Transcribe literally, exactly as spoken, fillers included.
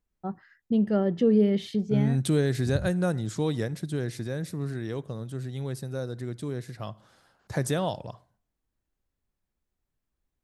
那个就业时嗯，间。就业时间，哎，那你说延迟就业时间是不是也有可能就是因为现在的这个就业市场太煎熬了？